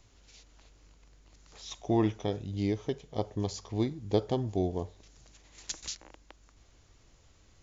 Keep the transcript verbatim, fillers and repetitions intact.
сколько ехать от москвы до тамбова